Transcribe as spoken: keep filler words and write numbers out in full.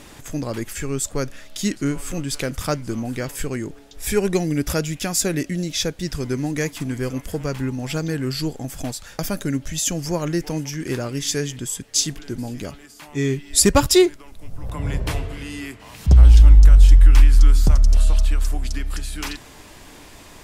fondre avec Furio Squad qui eux font du scan trad de manga Furio. Furugang ne traduit qu'un seul et unique chapitre de manga qui ne verront probablement jamais le jour en France, afin que nous puissions voir l'étendue et la richesse de ce type de manga. Et c'est parti! Comme les Templiers, H vingt-quatre sécurise le sac pour sortir, faut que je dépressurise.